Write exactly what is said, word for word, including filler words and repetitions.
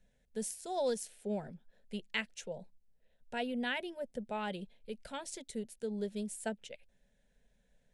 The soul is form, the actual. By uniting with the body, it constitutes the living subject.